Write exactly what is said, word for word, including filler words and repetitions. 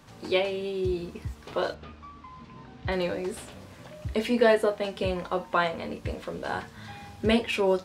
Yay! But anyways, if you guys are thinking of buying anything from there, make sure